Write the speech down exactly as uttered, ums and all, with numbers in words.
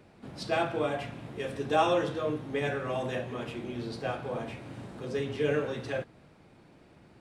Stopwatch, if the dollars don't matter all that much, you can use a stopwatch because they generally tend